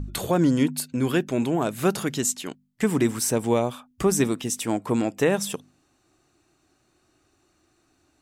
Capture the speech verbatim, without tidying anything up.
Trois minutes, nous répondons à votre question. Que voulez-vous savoir ? Posez vos questions en commentaire sur